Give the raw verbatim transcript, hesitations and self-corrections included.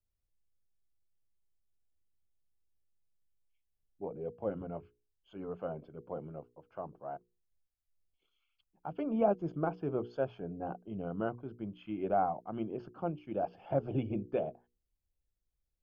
What, the appointment of, so you're referring to the appointment of, of Trump, right? I think he has this massive obsession that, you know, America's been cheated out. I mean, it's a country that's heavily in debt.